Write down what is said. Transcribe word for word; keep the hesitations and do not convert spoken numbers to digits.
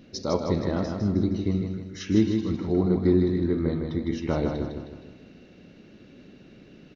ist auf den ersten Blick hin schlicht und ohne Bildelemente gestaltet.